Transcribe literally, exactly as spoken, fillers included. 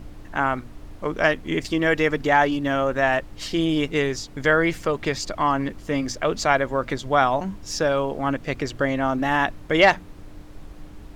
Um, if you know David Gao, you know that he is very focused on things outside of work as well. So I want to pick his brain on that. But yeah.